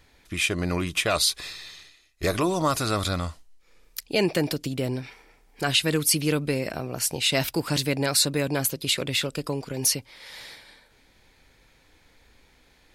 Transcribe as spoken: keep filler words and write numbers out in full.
Píše minulý čas. Jak dlouho máte zavřeno? Jen tento týden. Náš vedoucí výroby a vlastně šéf kuchař v jedné osobě od nás totiž odešel ke konkurenci.